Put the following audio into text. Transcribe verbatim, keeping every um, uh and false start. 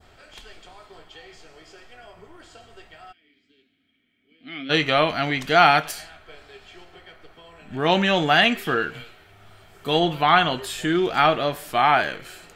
There you go, and we got Romeo Langford. Gold vinyl, two out of five.